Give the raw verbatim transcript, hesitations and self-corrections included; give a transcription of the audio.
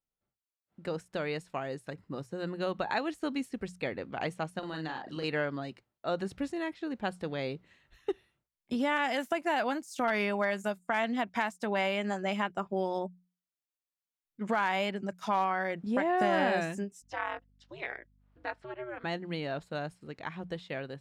ghost story as far as like most of them go, but I would still be super scared if I saw someone that later I'm like, oh, this person actually passed away. Yeah, it's like that one story where the friend had passed away and then they had the whole ride in the car and yeah. breakfast and stuff. It's weird. That's what it reminded me of. So that's like, I have to share this